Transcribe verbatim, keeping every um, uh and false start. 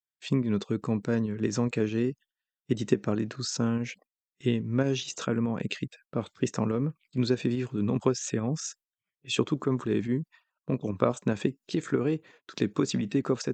film de notre campagne Les Encagés, édité par Les Douze Singes et magistralement écrite par Tristan Lhomme, qui nous a fait vivre de nombreuses séances. Et surtout, comme vous l'avez vu, mon comparse n'a fait qu'effleurer toutes les possibilités qu'offre cette